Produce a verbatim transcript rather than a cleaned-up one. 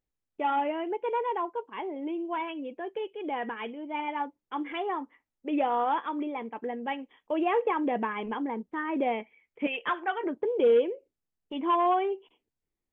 Trời ơi, mấy cái đó nó đâu có phải là liên quan gì tới cái cái đề bài đưa ra đâu. Ông thấy không? Bây giờ á, ông đi làm tập làm văn, cô giáo cho ông đề bài mà ông làm sai đề thì ông đâu có được tính điểm. Thì thôi,